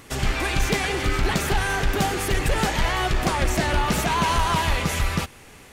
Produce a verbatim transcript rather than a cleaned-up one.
Reaching like serpents into empires at all sides.